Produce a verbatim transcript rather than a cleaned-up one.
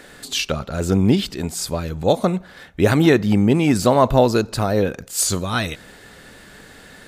Start, also nicht in zwei Wochen. Wir haben hier die Mini-Sommerpause Teil zwei.